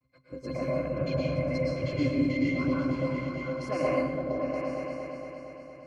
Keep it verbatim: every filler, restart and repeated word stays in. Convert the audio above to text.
Szerelem.